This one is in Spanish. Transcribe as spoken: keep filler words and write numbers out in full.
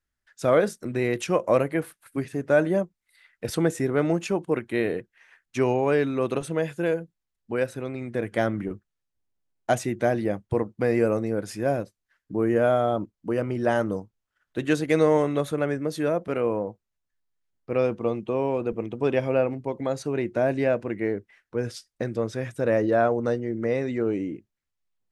¿Sabes? De hecho, ahora que fu- fuiste a Italia, eso me sirve mucho porque yo el otro semestre voy a hacer un intercambio hacia Italia por medio de la universidad. Voy a, voy a Milano. Entonces yo sé que no, no son la misma ciudad, pero, pero de pronto, de pronto podrías hablarme un poco más sobre Italia porque pues entonces estaré allá un año y medio